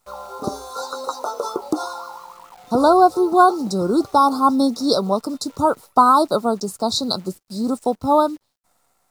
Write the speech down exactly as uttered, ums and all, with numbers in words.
Hello everyone, Dorud Barhamegi, and welcome to part five of our discussion of this beautiful poem,